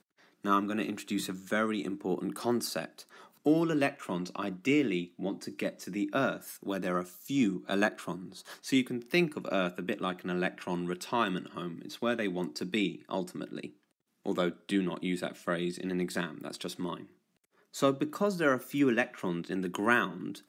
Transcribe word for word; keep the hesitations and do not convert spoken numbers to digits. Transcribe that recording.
Now I'm going to introduce a very important concept. All electrons ideally want to get to the Earth, where there are few electrons. So you can think of Earth a bit like an electron retirement home. It's where they want to be, ultimately. Although, do not use that phrase in an exam, that's just mine. So because there are few electrons in the ground,